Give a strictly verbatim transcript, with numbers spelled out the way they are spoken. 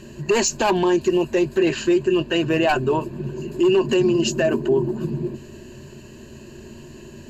desse tamanho que não tem prefeito, não tem vereador e não tem Ministério Público.